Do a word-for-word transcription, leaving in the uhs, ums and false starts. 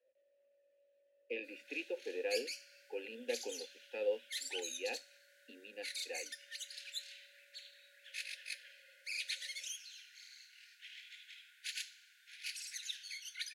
El Distrito Federal colinda con los estados Goiás y Minas Gerais.